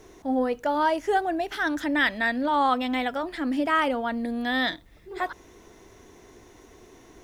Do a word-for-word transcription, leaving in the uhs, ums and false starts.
โอ้ยก้อยเครื่องมันไม่พังขนาดนั้นหรอกยังไงเราก็ต้องทำให้ได้เดี๋ยววันนึงอะถ้า